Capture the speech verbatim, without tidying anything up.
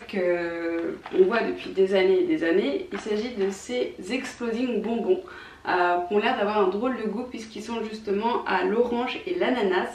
qu'on voit depuis des années et des années. Il s'agit de ces exploding bonbons euh, qui ont l'air d'avoir un drôle de goût puisqu'ils sont justement à l'orange et l'ananas.